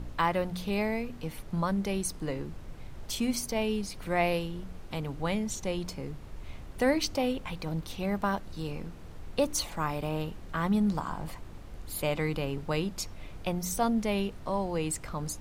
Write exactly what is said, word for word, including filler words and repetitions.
I don't care if Monday's blue, Tuesday's gray, and Wednesday too. Thursday, I don't care about you. It's Friday, I'm in love. Saturday, wait, and Sunday always comes